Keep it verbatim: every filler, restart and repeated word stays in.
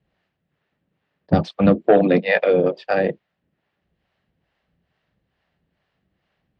จากสุวรรณภูมิ ไรเงี้ย เออ ใช่